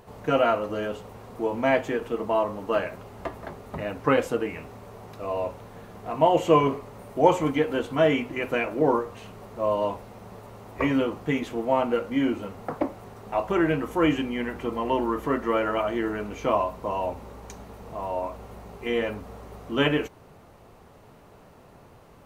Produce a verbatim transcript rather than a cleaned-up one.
cut out of this will match it to the bottom of that and press it in. Uh, I'm also, once we get this made, if that works, uh, either piece we'll wind up using, I'll put it in the freezing unit to my little refrigerator out here in the shop uh, uh, and let it